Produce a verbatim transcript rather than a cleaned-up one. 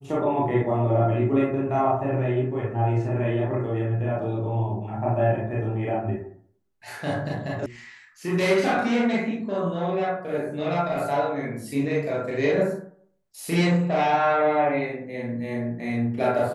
mucho como que cuando la película intentaba hacer reír, pues nadie se reía porque obviamente era todo como una falta de respeto muy grande. Sí, de hecho aquí en México no la, pues, no la pasaron en cine de carteleras, sí está en, en, en, en plataformas.